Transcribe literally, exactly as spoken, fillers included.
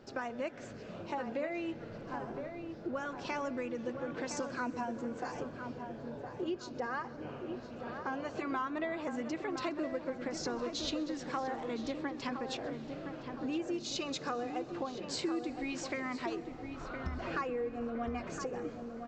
Spivex have very, uh, very well-calibrated liquid crystal compounds inside. Each dot on the thermometer has a different type of liquid crystal which changes color at a different temperature. These each change color at zero point two degrees Fahrenheit, higher than the one next to them.